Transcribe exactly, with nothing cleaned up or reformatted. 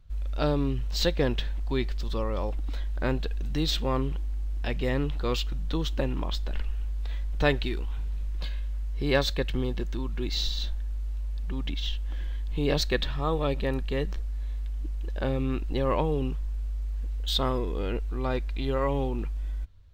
um, second quick tutorial, and this one again goes to Sten Master. Thank you. He asked me to do this. Do this. He asked how I can get um, your own sound, uh, like your own